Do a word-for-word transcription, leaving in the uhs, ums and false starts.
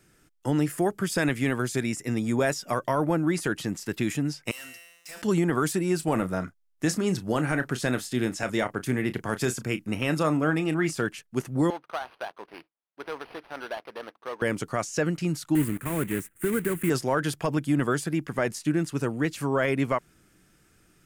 Only four percent of universities in the U S are R one research institutions, and Temple University is one of them. This means one hundred percent of students have the opportunity to participate in hands-on learning and research with world-class faculty. With over six hundred academic programs across seventeen schools and colleges, Philadelphia's largest public university provides students with a rich variety of opportunities.